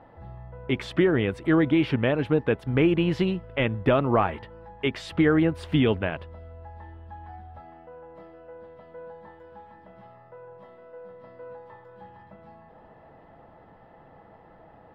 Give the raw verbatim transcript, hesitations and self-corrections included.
Experience irrigation management that's made easy and done right. Experience FieldNet.